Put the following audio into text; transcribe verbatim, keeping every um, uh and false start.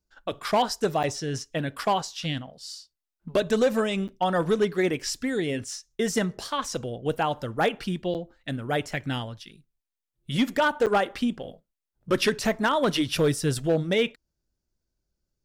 across devices and across channels. But delivering on a really great experience is impossible without the right people and the right technology. You've got the right people, but your technology choices will make